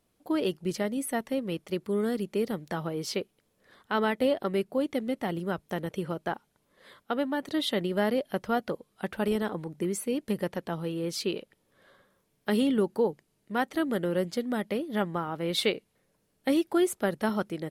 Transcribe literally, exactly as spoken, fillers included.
કોઈ એકબીજાની સાથે મૈત્રીપૂર્ણ રીતે રમતા હોય છે. આ માટે અમે કોઈ તેમને તાલીમ આપતા નથી હોતા. અમે માત્ર શનિવારે અથવા તો અઠવાડિયાના અમુક દિવસે ભેગા થતા હોઈએ છીએ. અહીં લોકો માત્ર મનોરંજન માટે રમવા આવે છે. અહીં કોઈ સ્પર્ધા હોતી નથી.